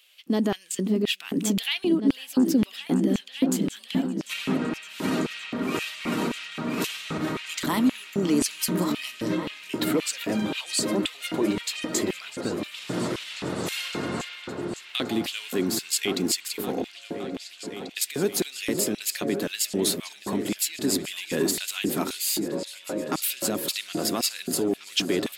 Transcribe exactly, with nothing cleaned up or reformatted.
Na dann sind wir gespannt. Die drei Minuten Lesung zum Wochenende. Bitte. Die drei Minuten Lesung zum Wochenende. Mit Flux F M, Haus- und Hofpoet Tillmann. Ugly Clothing since eighteen sixty-four. Es gehört zu den Rätseln des Kapitalismus, warum Kompliziertes billiger ist als Einfaches. Apfelsaft, dem man das Wasser entzogen und später